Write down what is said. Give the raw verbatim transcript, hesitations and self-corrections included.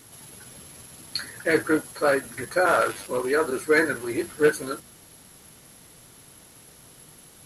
Our group played guitars while the others randomly hit resonant